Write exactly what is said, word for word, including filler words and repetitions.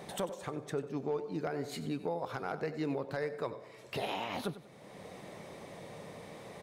계속 상처 주고 이간시키고 하나 되지 못하게끔 계속